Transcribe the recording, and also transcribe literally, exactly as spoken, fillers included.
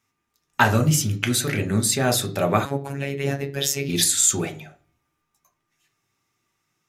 Adonis incluso renuncia a su trabajo con la idea de perseguir su sueño.